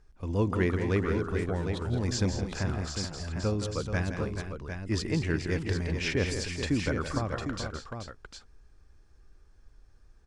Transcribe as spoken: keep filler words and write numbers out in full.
A low grade of labor performs only simple tasks and does but badly, is injured if demand shifts to better products.